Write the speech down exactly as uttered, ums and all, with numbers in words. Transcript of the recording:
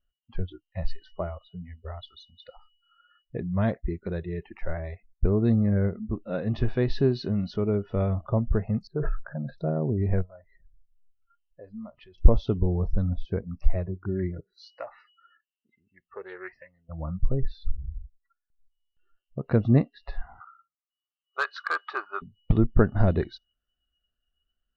in terms of assets, files, and your browsers and stuff. It might be a good idea to try building your uh, interfaces in sort of uh, comprehensive kind of style, where you have like as much as possible within a certain category of stuff. You put everything in the one place. What comes next? Let's go to the Blueprint Hard X.